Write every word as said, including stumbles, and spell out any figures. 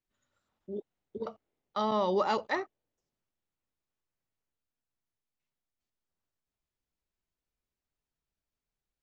و... و... اه واوقات.